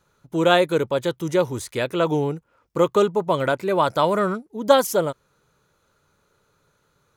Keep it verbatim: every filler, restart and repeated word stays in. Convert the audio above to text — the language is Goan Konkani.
पुराय करपाच्या तुज्या हुस्क्याक लागून प्रकल्प पंगडांतलें वातावरण उदास जालां.